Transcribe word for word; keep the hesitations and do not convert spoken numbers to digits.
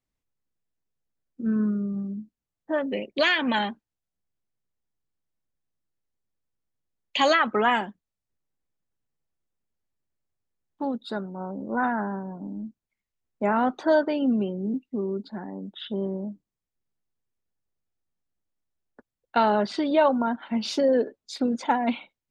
嗯，特别辣吗？它辣不辣？不怎么辣，也要特定民族才吃。呃，是肉吗？还是蔬菜？